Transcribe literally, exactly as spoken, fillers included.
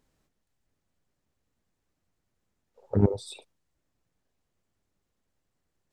ميسي.